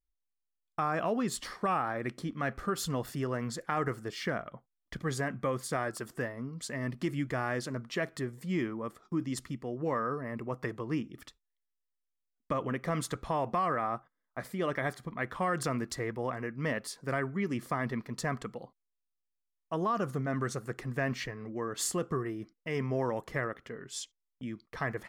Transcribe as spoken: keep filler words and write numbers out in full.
I always try to keep my personal feelings out of the show, to present both sides of things and give you guys an objective view of who these people were and what they believed. But when it comes to Paul Bara, I feel like I have to put my cards on the table and admit that I really find him contemptible. A lot of the members of the convention were slippery, amoral characters. You kind of